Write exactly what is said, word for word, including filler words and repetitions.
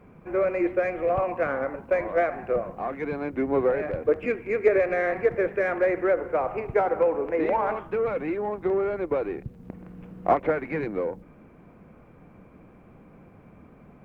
Doing these things a long time, and things happen to them. I'll get in and do my very yeah, best. But you you get in there and get this damn Abe Riverkoff. He's got to vote with me he once. He won't do it. He won't go with anybody. I'll try to get him, though.